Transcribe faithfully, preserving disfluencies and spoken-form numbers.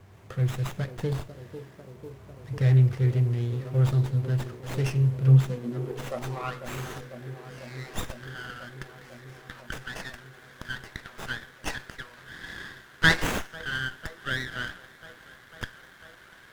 process vectors, again including the horizontal and vertical position, but also the number of satellites.